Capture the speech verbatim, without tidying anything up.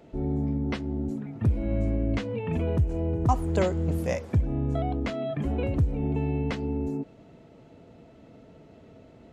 After Effects.